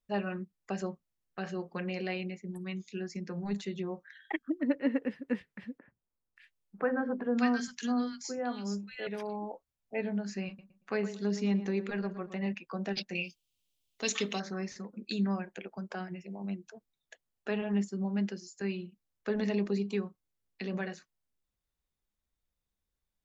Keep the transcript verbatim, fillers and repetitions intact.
Claro, pasó, pasó con él ahí en ese momento, lo siento mucho. Yo, pues nosotros Pues nos, nosotros nos nos, nos cuidamos, cuidamos. pero, pero no sé, pues lo siento y perdón por tener que contarte, pues qué pasó eso y no haberte lo contado en ese momento. Pero en estos momentos estoy, pues me salió positivo el embarazo.